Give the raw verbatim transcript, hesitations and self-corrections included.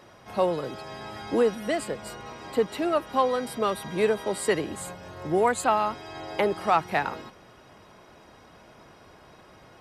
Poland, with visits to two of Poland's most beautiful cities, Warsaw and Krakow.